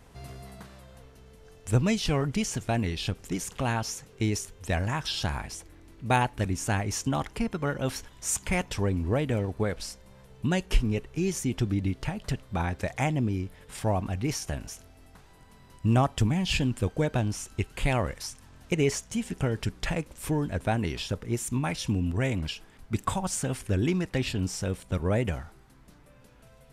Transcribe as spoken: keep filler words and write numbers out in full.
The major disadvantage of this class is their large size, but the design is not capable of scattering radar waves, making it easy to be detected by the enemy from a distance. Not to mention the weapons it carries, it is difficult to take full advantage of its maximum range because of the limitations of the radar.